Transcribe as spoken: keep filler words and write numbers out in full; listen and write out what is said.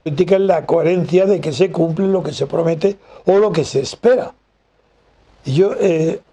política es la coherencia de que se cumple lo que se promete o lo que se espera. Y yo, eh,